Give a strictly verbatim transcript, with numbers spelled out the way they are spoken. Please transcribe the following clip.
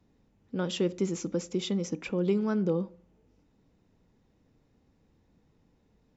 Not sure if this is superstition, it's a trolling one though.